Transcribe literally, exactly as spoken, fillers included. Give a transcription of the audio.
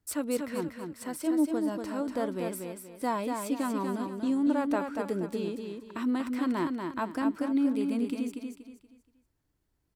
शब्बीर खान, सासे मुंख'जाथाव दरवेश, जाय सिगाङावनो इयुन रादाब होदों दि आहमद खानआ आफगानफोरनि दैदेनगिरि जागोन।